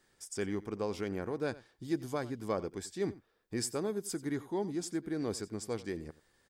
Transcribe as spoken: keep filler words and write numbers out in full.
с целью продолжения рода едва-едва допустим и становится грехом, если приносит наслаждение.